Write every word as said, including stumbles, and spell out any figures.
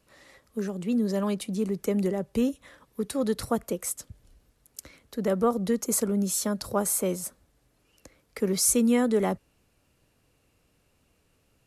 Aujourd'hui, nous allons étudier le thème de la paix autour de trois textes. Tout d'abord, deux Thessaloniciens trois, seize. Que le Seigneur de la paix